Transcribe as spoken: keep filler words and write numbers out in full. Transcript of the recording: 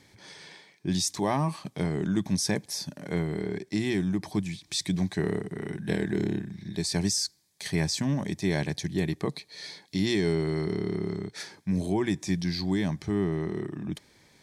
l'histoire, euh, le concept euh, et le produit, puisque donc euh, le, le, le service création était à l'atelier à l'époque, et euh, mon rôle était de jouer un peu euh, le